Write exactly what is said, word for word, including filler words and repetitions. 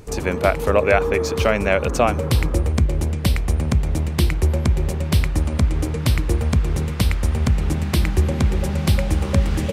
Impact for a lot of the athletes that trained there at the time.